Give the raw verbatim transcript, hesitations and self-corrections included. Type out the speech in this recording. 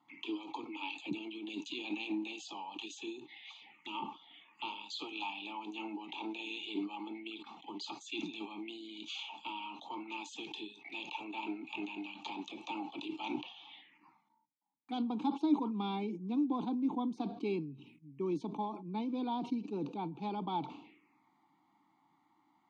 ถือว่ากฎหมายก็ยังอยู่ในเจียในในสอซื่อๆเนาะอ่าส่วนหลายแล้วยังบ่ทันได้เห็นว่ามันมีผลศักดิ์สิทธิ์หรือว่ามีอ่าความน่าเชื่อถือในทางด้านอันนั้นการจัดตั้งปฏิบัติการบังคับใช้กฎหมายยังบ่ทันมีความชัดเจนโดยเฉพาะในเวลาที่เกิดการแพร่ระบาด